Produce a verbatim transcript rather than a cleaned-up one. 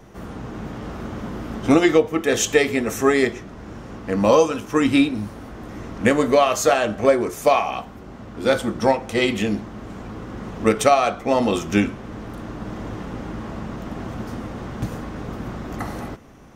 So let me go put that steak in the fridge, and my oven's preheating. And then we go outside and play with fire, because that's what drunk Cajun retired plumbers do.